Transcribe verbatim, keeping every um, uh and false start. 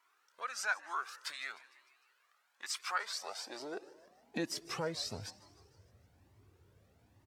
What is that worth to you? It's priceless, isn't it? It's priceless.